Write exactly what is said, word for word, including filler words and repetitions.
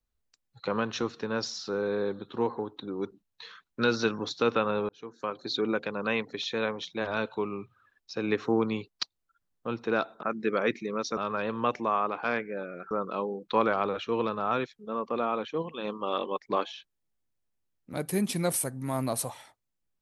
كمان شفت ناس آه، بتروح وت- وتنزل بوستات، انا بشوف على الفيس يقول لك انا نايم في الشارع مش لاقي اكل، سلفوني. قلت لا، حد بعت لي مثلا، انا يا اما اطلع على حاجه مثلا او طالع على شغل، انا عارف ان انا طالع على شغل، يا اما ما اطلعش. ما تهنش نفسك بمعنى اصح.